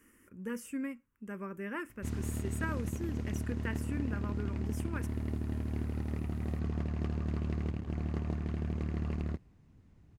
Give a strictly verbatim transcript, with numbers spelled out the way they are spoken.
d'assumer, d'avoir des rêves, parce que c'est ça aussi. Est-ce que tu assumes d'avoir de l'ambition ? Est-ce que...